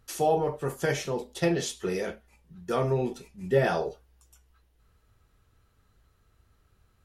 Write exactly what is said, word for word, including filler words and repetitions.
former professional tennis player Donald Dell.